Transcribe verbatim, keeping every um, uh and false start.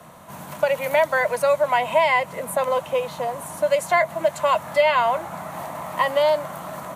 But if you remember, it was over my head in some locations. So they start from the top down, and then